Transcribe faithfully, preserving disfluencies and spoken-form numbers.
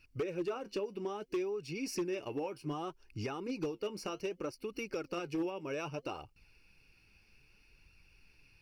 બે હજાર ચૌદમાં તેઓ ઝી સિને એવોર્ડ્સમાં યામી ગૌતમ સાથે પ્રસ્તુતિ કરતા જોવા મળ્યા હતા.